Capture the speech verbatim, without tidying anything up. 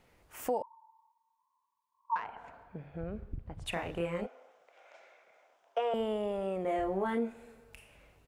four, five. Mm-hmm. Let's try again. And uh, one,